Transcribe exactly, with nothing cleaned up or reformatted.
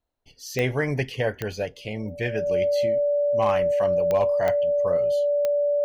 Savoring the characters that came vividly to mind from the well-crafted prose.